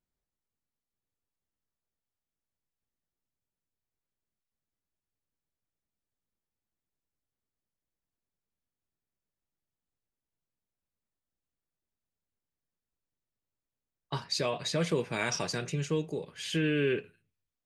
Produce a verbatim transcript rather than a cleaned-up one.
啊，小小手牌好像听说过，是